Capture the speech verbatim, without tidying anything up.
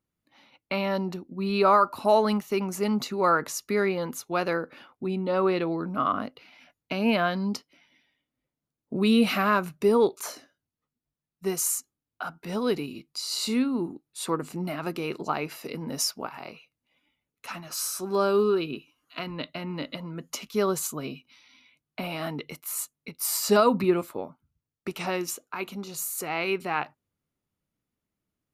And we are calling things into our experience, whether we know it or not. And we have built this ability to sort of navigate life in this way, kind of slowly and and and meticulously. And it's it's so beautiful, because I can just say that